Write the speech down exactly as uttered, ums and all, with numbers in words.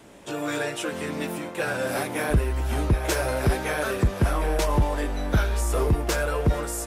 It ain't tricking if you got it. I got it. You got it. I got it. I don't want it so bad. I wanna see